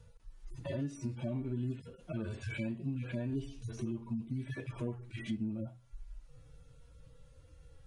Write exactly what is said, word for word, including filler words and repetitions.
Teils sind kaum überliefert, aber es erscheint unwahrscheinlich, dass die Lokomotive erfolggeschieden war.